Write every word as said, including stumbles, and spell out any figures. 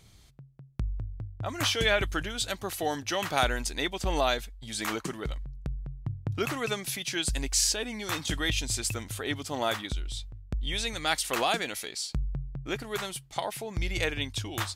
I'm going to show you how to produce and perform drum patterns in Ableton Live using Liquid Rhythm. Liquid Rhythm features an exciting new integration system for Ableton Live users. Using the Max for Live interface, Liquid Rhythm's powerful MIDI editing tools